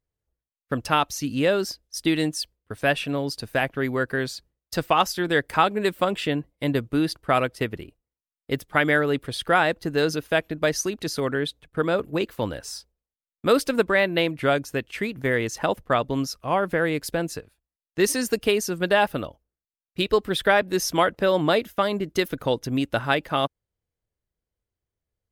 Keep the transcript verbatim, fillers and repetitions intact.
From top C E Os, students, professionals, to factory workers, to foster their cognitive function and to boost productivity. It's primarily prescribed to those affected by sleep disorders to promote wakefulness. Most of the brand-name drugs that treat various health problems are very expensive. This is the case of modafinil. People prescribed this smart pill might find it difficult to meet the high cost